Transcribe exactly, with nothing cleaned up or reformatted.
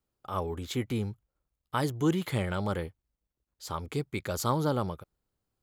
आवडीची टीम आयज बरी खेळना मरे. सामकें पिकासांव जालां म्हाका.